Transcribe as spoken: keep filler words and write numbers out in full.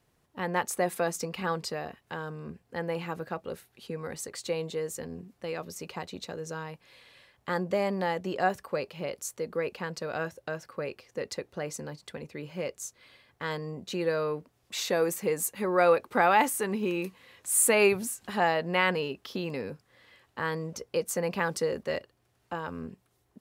And that's their first encounter, um, and they have a couple of humorous exchanges, and they obviously catch each other's eye. And then uh, the earthquake hits, the Great Kanto earth earthquake that took place in nineteen twenty-three hits, and Jiro shows his heroic prowess, and he saves her nanny, Kinu. And it's an encounter that um,